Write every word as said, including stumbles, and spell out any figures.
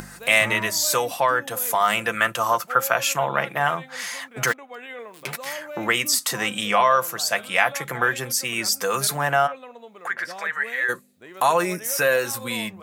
and it is so hard to find a mental health professional right now. Rates to the E R for psychiatric emergencies, those went up. Quick disclaimer here. Ollie says we